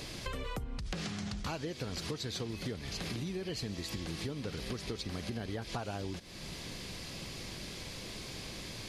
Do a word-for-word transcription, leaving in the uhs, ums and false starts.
A D Transcose Soluciones, líderes en distribución de repuestos y maquinaria para